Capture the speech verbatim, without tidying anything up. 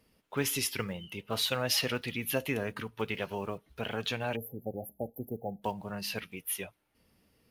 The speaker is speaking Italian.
Questi strumenti possono essere utilizzati dal gruppo di lavoro per ragionare sui vari aspetti che compongono il servizio.